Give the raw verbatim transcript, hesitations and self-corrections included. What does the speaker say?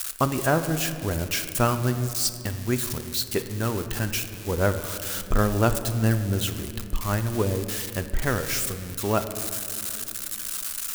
On the average ranch, foundlings and weaklings get no attention whatever, but are left in their misery to pine away and perish from neglect.